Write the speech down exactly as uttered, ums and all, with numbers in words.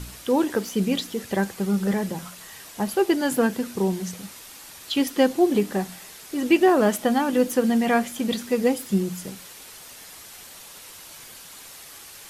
только в сибирских трактовых городах, особенно золотых промыслах. Чистая публика избегала останавливаться в номерах сибирской гостиницы.